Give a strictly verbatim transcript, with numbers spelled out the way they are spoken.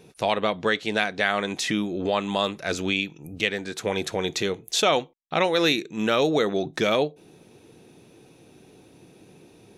thought about breaking that down into one month as we get into twenty twenty-two. So I don't really know where we'll go.